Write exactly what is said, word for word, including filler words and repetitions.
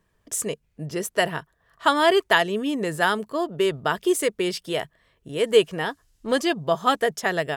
اس نے جس طرح ہمارے تعلیمی نظام کو بے باکی سے پیش کیا یہ دیکھنا مجھے بہت اچھا لگا۔